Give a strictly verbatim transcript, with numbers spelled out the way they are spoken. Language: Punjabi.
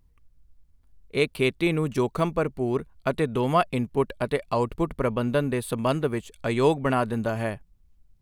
ਇਹ ਖੇਤੀ ਨੂੰ ਜੋਖ਼ਮ ਭਰਪੂਰ ਅਤੇ ਦੋਵਾਂ ਇਨਪੁੱਟ ਅਤੇ ਆਉਟਪੁੱਟ ਪ੍ਰਬੰਧਨ ਦੇ ਸੰਬੰਧ ਵਿੱਚ ਅਯੋਗ ਬਣਾ ਦਿੰਦਾ ਹੈ।